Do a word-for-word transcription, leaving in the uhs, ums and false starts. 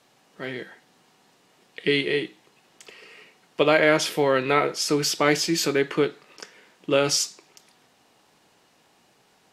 right here, A eight. But I asked for not so spicy, so they put less